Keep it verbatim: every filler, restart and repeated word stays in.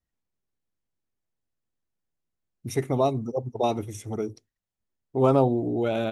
مسكنا بعض ضربنا بعض في السفرية. وانا